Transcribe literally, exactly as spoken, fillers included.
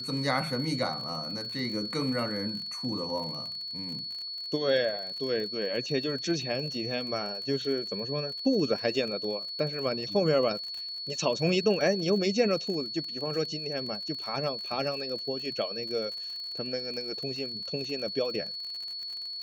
增加神秘感了，那这个更让人怵得慌了。嗯，对对对，而且就是之前几天吧，就是怎么说呢，兔子还见得多，但是吧，你后面吧，你草丛一动，哎，你又没见着兔子。就比方说今天吧，就爬上爬上那个坡去找那个他们那个那个通信通信的标点，